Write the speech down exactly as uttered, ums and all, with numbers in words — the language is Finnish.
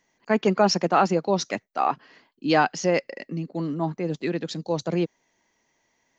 kaikkien kanssa, ketä asia koskettaa. Ja se niin kun, no, tietysti yrityksen koosta riippuu.